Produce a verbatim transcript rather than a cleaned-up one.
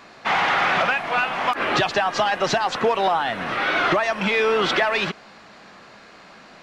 Just outside the south quarter line, Graham Hughes, Gary